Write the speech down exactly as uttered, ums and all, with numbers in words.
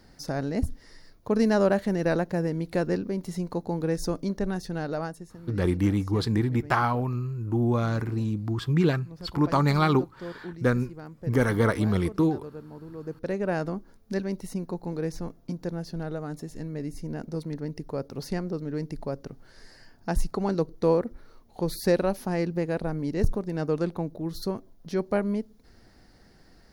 González, Koordinadora General Akademika del veinticinco Kongreso Internasional Avances. Dari diri gue sendiri di tahun dua ribu sembilan, sepuluh tahun yang lalu. Dan gara-gara email itu de pregrado del veinticinco Congreso Internacional Avances en Medicina dos mil veinticuatro, SIAM dos mil veinticuatro, así como el doctor José Rafael Vega Ramírez, coordinador del concurso Yo Permit